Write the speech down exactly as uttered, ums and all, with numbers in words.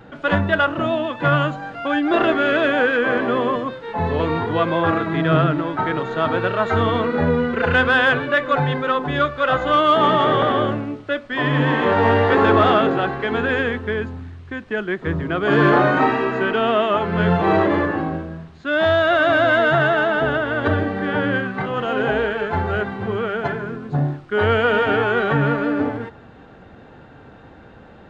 Frente a las rocas hoy me revelo con tu amor tirano que no sabe de razón, rebelde con mi propio corazón. Te pido que te vayas, que me dejes, que te alejes de una vez, será mejor. Sé que lloraré después, que